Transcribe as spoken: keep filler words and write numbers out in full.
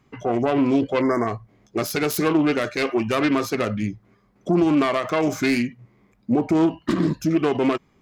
kɔrɔbaw ninnu kɔnɔna na nka sɛgɛsɛgɛliw bɛ ka kɛ o jaabi ma se ka di kunun narakaw fɛ yen moto tigi dɔ bama